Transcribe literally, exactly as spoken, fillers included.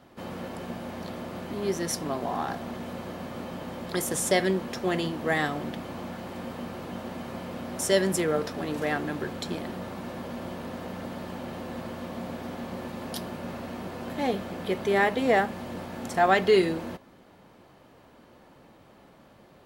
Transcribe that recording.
I use this one a lot. It's a seven twenty round. seven zero twenty round number ten. Okay, you get the idea. That's how I do.